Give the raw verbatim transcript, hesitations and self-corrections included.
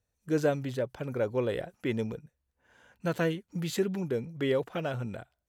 गोजाम बिजाब फानग्रा गलाया बेनोमोन, नाथाय बिसोर बुंदों बेयाव फाना होन्ना।